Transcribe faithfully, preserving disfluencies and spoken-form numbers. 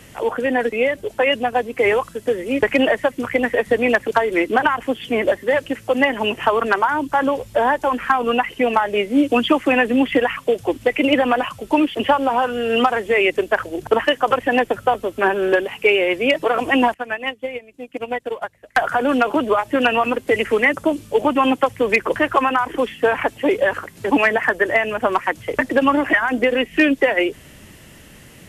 وخذينا رؤيات وقيدنا غادي كاي وقت التسجيل، لكن للاسف ما لقيناش اسامينا في القائمات، ما نعرفوش شنو الاسباب. كيف قلنا لهم وتحاورنا معاهم قالوا هاتوا نحاولوا نحكيوا مع ليزي ونشوفوا ينجموش يلحقوكم، لكن اذا ما لحقوكمش ان شاء الله المره الجايه تنتخبوا. بالحقيقه برشا ناس اختلطت مع الحكايه هذه، ورغم انها فما ناس جايه مئتين كيلومتر واكثر. قالوا لنا غدوه اعطونا نوامر تليفوناتكم وغدوه نتصلوا بكم. الحقيقه ما نعرفوش حتى شيء اخر، هما الى حد الان ما فما حتى شيء. نقدر نروح عندي الرسوم تاعي